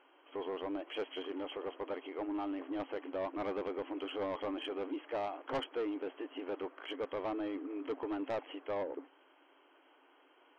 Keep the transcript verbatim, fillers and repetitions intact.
Został złożony przez Przedsiębiorstwo Gospodarki Komunalnej wniosek do Narodowego Funduszu Ochrony Środowiska. Koszty inwestycji według przygotowanej dokumentacji to